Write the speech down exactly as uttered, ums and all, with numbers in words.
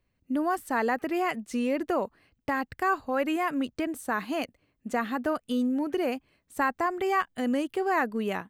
ᱱᱚᱶᱟ ᱥᱟᱞᱟᱫ ᱨᱮᱭᱟᱜ ᱡᱤᱭᱟᱹᱲ ᱫᱚ ᱴᱟᱴᱠᱟ ᱦᱚᱭ ᱨᱮᱭᱟᱜ ᱢᱤᱫᱴᱟᱝ ᱥᱟᱸᱦᱮᱫ ᱡᱟᱦᱟᱸ ᱫᱚ ᱤᱧ ᱢᱩᱫᱽᱨᱮ ᱥᱟᱛᱟᱢ ᱨᱮᱭᱟᱜ ᱟᱹᱱᱟᱹᱭᱠᱟᱹᱣᱮ ᱟᱹᱜᱩᱭᱟ ᱾